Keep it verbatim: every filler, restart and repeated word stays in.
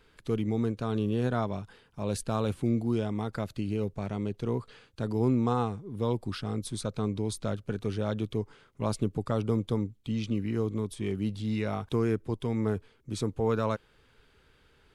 ktorý momentálne nehráva, ale stále funguje a maká v tých jeho parametroch, tak on má veľkú šancu sa tam dostať, pretože Aďo to vlastne po každom tom týždni vyhodnocuje, vidí a to je potom, by som povedal,